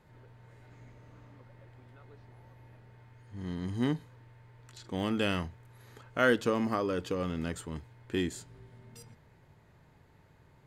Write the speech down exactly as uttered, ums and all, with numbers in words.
Mm-hmm. It's going down. All right, y'all. I'm going to holler at y'all in the next one. Peace.